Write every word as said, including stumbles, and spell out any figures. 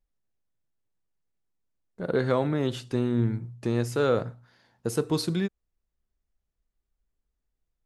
Cara, realmente tem, tem essa, essa possibilidade.